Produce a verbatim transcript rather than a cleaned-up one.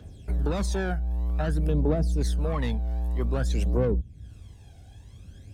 Blesser hasn't been blessed this morning. Your blesser's broke.